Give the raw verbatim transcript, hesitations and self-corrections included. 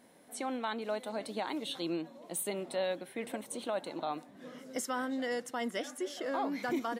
Waren die Leute heute hier eingeschrieben? Es sind äh, gefühlt fünfzig Leute im Raum. Es waren äh, zweiundsechzig, äh, oh. Dann war